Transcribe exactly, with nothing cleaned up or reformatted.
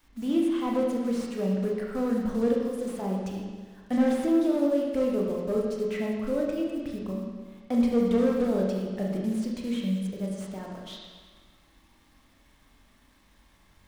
These habits of restraint recur in political society and are singularly favorable both to the tranquility of the people and to the durability of the institutions it has established.